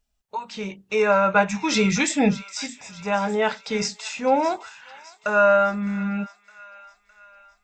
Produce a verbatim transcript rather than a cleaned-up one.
Ok. Et euh, bah du coup j'ai juste une petite dernière question. Euh,